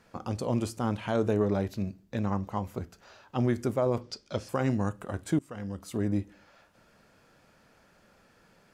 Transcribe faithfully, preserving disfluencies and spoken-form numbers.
and to understand how they relate in, in armed conflict. And we've developed a framework, or two frameworks really,